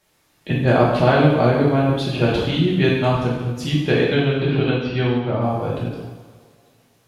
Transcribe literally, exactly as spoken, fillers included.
In der Abteilung Allgemeine Psychiatrie wird nach dem Prinzip der inneren Differenzierung gearbeitet.